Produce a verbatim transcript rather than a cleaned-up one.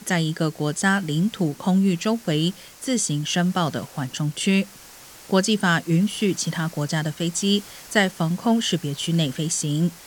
在一个国家领土空域周围自行申报的缓冲区。国际法允许其他国家的飞机在防空识别区内飞行，